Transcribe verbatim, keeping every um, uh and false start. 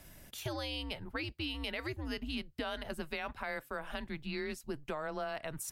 killing and raping and everything that he had done as a vampire for a hundred years with Darla and